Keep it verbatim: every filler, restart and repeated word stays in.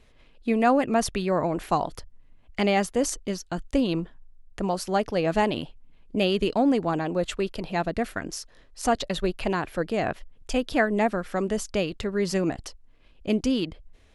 you know it must be your own fault. And as this is a theme, the most likely of any, nay, the only one on which we can have a difference, such as we cannot forgive, take care never from this day to resume it. Indeed,